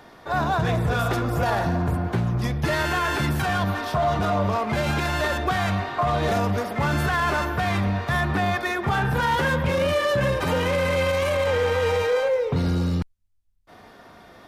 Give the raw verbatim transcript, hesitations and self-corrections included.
You cannot be selfish, oh no, but make it that way. Oh yeah, love is one side of faith, and baby one side of guarantee.